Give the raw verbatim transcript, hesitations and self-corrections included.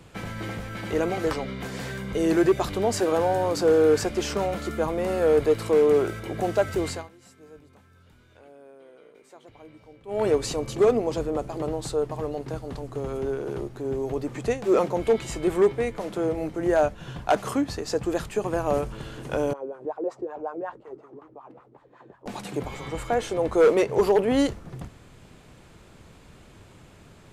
et l'amour des gens. Et le département, c'est vraiment euh, cet échelon qui permet euh, d'être euh, au contact et au service des habitants. Euh, Serge a parlé du canton, il y a aussi Antigone, où moi j'avais ma permanence parlementaire en tant qu'eurodéputé. Que un canton qui s'est développé quand euh, Montpellier a, a cru, c'est cette ouverture vers, euh, euh, vers l'est et vers la mer qui a été ouverte par, en particulier par Georges Frêche. Donc, euh, mais aujourd'hui,